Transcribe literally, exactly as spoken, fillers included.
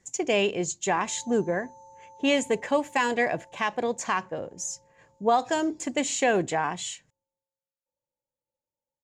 Today is Josh Luger. He is the co-founder of Capital Tacos. Welcome to the show, Josh.